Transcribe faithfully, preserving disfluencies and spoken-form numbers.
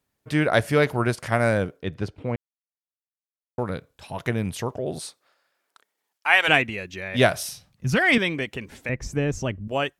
dude, I feel like we're just kind of at this point sort of talking in circles. I have an idea, Jay. Yes. Is there anything that can fix this? Like, what